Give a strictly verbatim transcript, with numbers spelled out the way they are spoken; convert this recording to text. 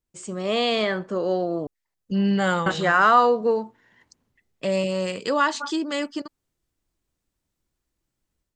Conhecimento ou de Não. algo? É, eu acho que meio que